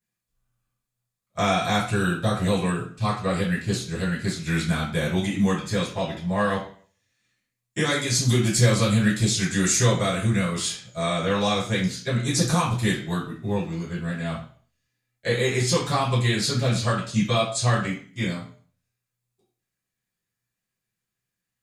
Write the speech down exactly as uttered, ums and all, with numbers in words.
Uh, after Doctor Hildor talked about Henry Kissinger, Henry Kissinger is now dead. We'll get you more details probably tomorrow. If I get some good details on Henry Kissinger, do a show about it, who knows? Uh, there are a lot of things. I mean, it's a complicated world, world we live in right now. It, it's so complicated, sometimes it's hard to keep up. It's hard to, you know,